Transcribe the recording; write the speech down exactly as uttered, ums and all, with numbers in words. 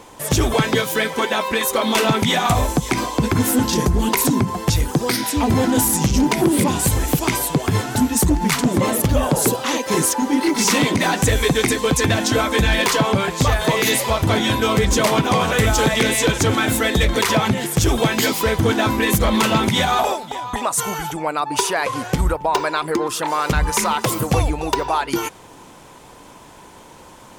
You and your friend could have place come along, yo. Microphone check one two, check one two. I wanna see you move fast one, fast one. Do the Scooby Doo, let's go. So I can Scooby Doo. Shake that heavy duty booty that you have in your jump. Back up this spot 'cause you know it's your one. I wanna introduce you to my friend Little John. You and your friend could have place come along, yo. Be my Scooby Doo and I'll be Shaggy. You the bomb and I'm Hiroshima and Nagasaki. The way you move your body.